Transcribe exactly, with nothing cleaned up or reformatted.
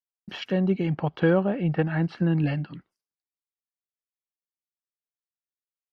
selbstständige Importeure in den einzelnen Ländern.